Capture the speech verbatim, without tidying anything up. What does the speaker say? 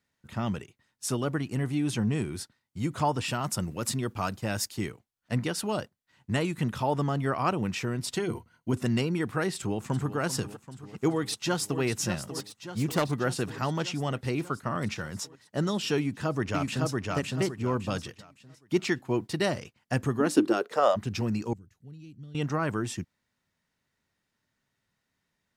Comedy, celebrity interviews, or news, you call the shots on what's in your podcast queue. And guess what? Now you can call them on your auto insurance too with the Name Your Price tool from Progressive. It works just the way it sounds. You tell Progressive how much you want to pay for car insurance, and they'll show you coverage options that fit your budget. Get your quote today at Progressive dot com to join the over twenty-eight million drivers who